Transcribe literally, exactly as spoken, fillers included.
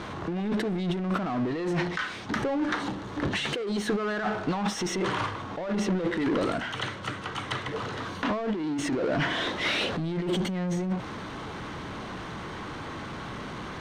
muito vídeo no canal, beleza? Então, acho que é isso, galera. Nossa, esse... olha esse Black Widow, galera. Olha isso, galera. E ele aqui tem as...